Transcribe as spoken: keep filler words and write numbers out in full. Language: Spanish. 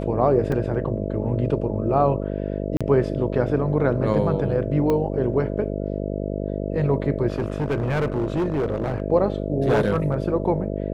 forado, ya se le sale como que un honguito por un lado, y pues lo que hace el hongo realmente no. es mantener vivo el huésped, en lo que pues él se termina de reproducir y liberar las esporas, o claro. otro animal se lo come,